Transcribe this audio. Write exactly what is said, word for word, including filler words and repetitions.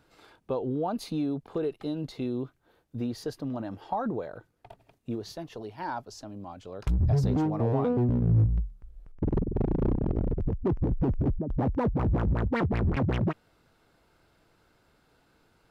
But once you put it into the System one M hardware, you essentially have a semi-modular S H one oh one.